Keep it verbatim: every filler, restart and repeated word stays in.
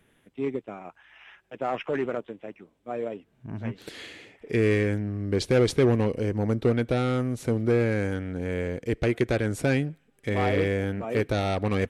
Tiek eta eta asko liberatzen zaitu, bai, bai. bai. E, bestea beste, bueno, e, momentu honetan zeunden e, epaiketaren zain, e, bai, bai. eta, bueno,